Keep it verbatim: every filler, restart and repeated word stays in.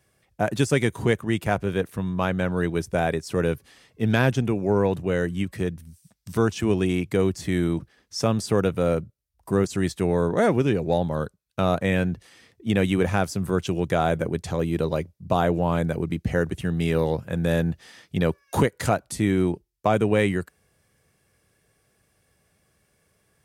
Uh, just like a quick recap of it from my memory was that it sort of imagined a world where you could virtually go to some sort of a grocery store, well, really a Walmart, uh, and you know you would have some virtual guide that would tell you to like buy wine that would be paired with your meal, and then you know quick cut to, by the way, your